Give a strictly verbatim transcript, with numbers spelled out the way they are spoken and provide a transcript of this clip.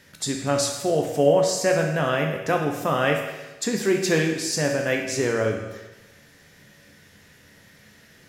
two plus four four seven nine double five two three two seven eight zero.